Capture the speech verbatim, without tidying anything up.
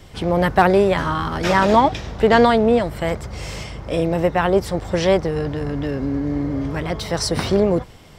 Il m'en a parlé il y a, il y a un an, plus d'un an et demi en fait. Et il m'avait parlé de son projet de, de, de, voilà, de faire ce film.